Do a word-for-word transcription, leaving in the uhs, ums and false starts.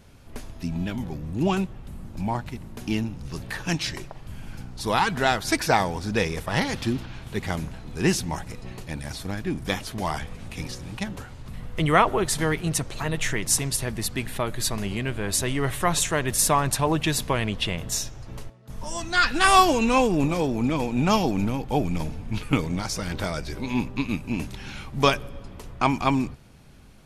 The number one market in the country. So I drive six hours a day if I had to to come to this market, and that's what I do. That's why Kingston and Canberra. And your artwork's very interplanetary. It seems to have this big focus on the universe. Are you a frustrated Scientologist by any chance? Oh, not, no, no, no, no, no, no, oh, no, no, not Scientologist. Mm, mm, mm, mm. But I'm, I'm,